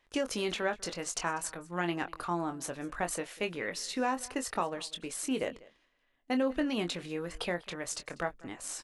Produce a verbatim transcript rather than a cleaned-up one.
Guilty interrupted his task of running up columns of impressive figures to ask his callers to be seated, and opened the interview with characteristic abruptness.